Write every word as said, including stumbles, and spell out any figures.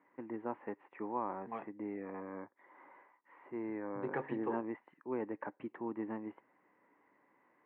C'est des assets, tu vois, ouais. c'est des, euh, c'est, euh, des capitaux, des investi- ouais, des capitaux, des investissements.